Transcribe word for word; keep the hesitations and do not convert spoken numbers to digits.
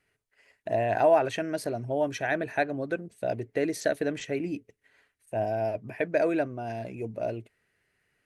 آآ أو علشان مثلًا هو مش عامل حاجة modern فبالتالي السقف ده مش هيليق. فباحب أوي لمّا يبقى ال